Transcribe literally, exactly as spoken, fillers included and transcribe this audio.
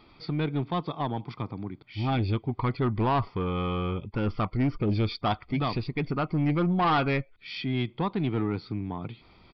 să merg în față, a, m-am pușcat, am murit. Ah, jocul Cock Your Bluff, uh, s-a prins că joci tactic da. Și așa că ți-a dat un nivel mare. Și toate nivelurile sunt mari.